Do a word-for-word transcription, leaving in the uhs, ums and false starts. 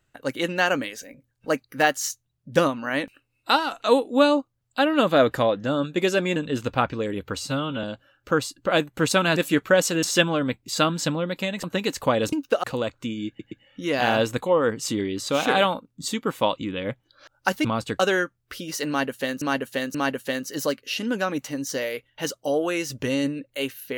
Like, isn't that amazing? Like, that's dumb, right? Uh, oh, well, I don't know if I would call it dumb, because, I mean, is the popularity of Persona... Pers- Persona, if you press it as similar, me- some similar mechanics, I don't think it's quite as collecty yeah. as the core series, so sure. I, I don't super fault you there. I think Monster other piece in my defense, my defense, my defense is like Shin Megami Tensei has always been a